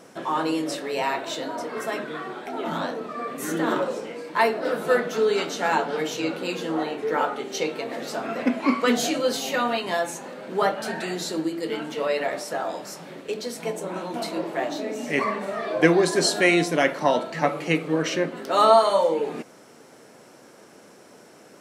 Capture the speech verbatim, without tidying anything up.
audience reactions. It was like, come on, stop. I prefer Julia Child, where she occasionally dropped a chicken or something. But she was showing us what to do so we could enjoy it ourselves. It just gets a little too precious. It, there was this phase that I called cupcake worship. Oh!